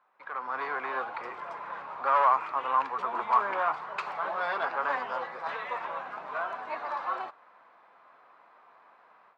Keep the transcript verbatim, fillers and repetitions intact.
ఇక్కడ மரிய வெளியில இருக்கு காவா அதெல்லாம் போட்டு கொடுப்பாங்க கடை இங்க இருக்கு